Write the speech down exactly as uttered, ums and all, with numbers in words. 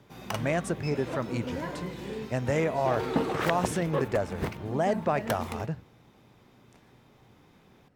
emancipated from Egypt, and they are crossing the desert, led by God.